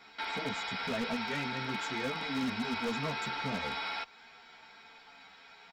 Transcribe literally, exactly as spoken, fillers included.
Forced to play a game in which the only real move was not to play.